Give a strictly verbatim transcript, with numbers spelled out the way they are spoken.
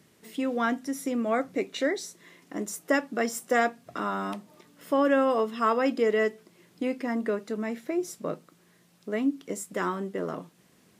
If you want to see more pictures and step-by-step uh, photo of how I did it, you can go to my Facebook. Link is down below.